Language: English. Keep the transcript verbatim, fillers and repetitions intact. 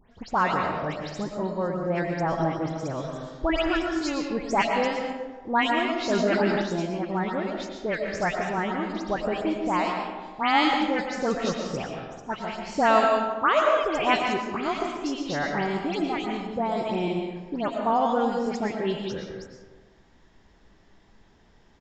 Claudia went over their developmental skills. When it comes to receptive language, so their understanding of language, their expressive language, what they can say, and their social skills. Okay, so I was going to ask you, as a teacher, and given that you've been in, you know, all those different age groups,